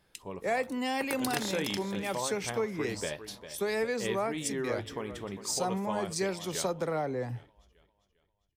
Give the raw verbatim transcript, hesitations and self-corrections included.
И отняли маменьку у меня все, что есть, что я везла к тебе. Саму одежду содрали.